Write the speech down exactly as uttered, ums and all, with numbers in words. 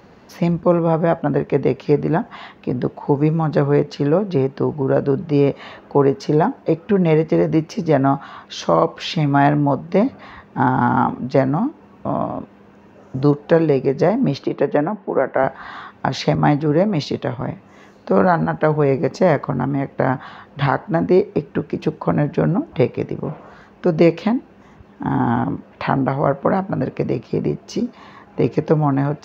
সিম্পলভাবে আপনাদেরকে দেখিয়ে দিলাম, কিন্তু খুবই মজা হয়েছিল যেহেতু গুঁড়া দুধ দিয়ে করেছিলাম। একটু নেড়ে চেড়ে দিচ্ছি যেন সব সেমাইয়ের মধ্যে যেন দুধটা লেগে যায়, মিষ্টিটা যেন পুরাটা সেমাই জুড়ে মিষ্টিটা হয়। তো রান্নাটা হয়ে গেছে, এখন আমি একটা ঢাকনা দিয়ে একটু কিছুক্ষণের জন্য ঢেকে দিব। তো দেখেন ঠান্ডা হওয়ার পরে আপনাদেরকে দেখিয়ে দিচ্ছি, দেখে তো মনে হচ্ছে